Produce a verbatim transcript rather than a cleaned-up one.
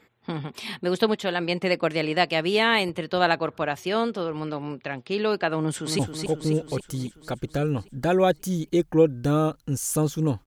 Me gustó mucho el ambiente de cordialidad que había entre toda la corporación, todo el mundo tranquilo y cada uno en su sitio. Capital no. Dalo ati éclore dans un sens ou non.